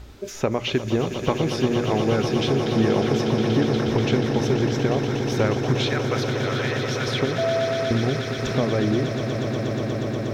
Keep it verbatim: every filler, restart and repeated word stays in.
Ça marchait bien. Par contre, c'est en, ouais, c'est une chaîne qui est en fait c'est compliqué. Donc pour une chaîne française, et cetera, ça coûte cher parce que la réalisation, ils m'ont travaillé.